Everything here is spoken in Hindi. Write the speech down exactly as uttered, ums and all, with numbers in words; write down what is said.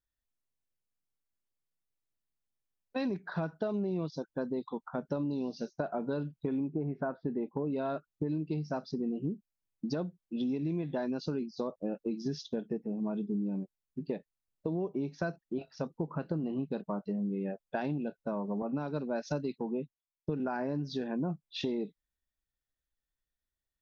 नहीं नहीं, खत्म नहीं हो सकता, देखो खत्म नहीं हो सकता अगर फिल्म के हिसाब से देखो, या फिल्म के हिसाब से भी नहीं। जब रियली में डायनासोर एग्जिस्ट करते थे हमारी दुनिया में, ठीक है, तो वो एक साथ एक सबको खत्म नहीं कर पाते होंगे यार, टाइम लगता होगा। वरना अगर वैसा देखोगे तो लायंस जो है ना, शेर,